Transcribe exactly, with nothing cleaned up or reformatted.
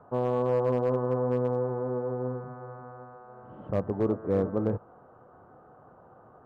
सतगुर केवल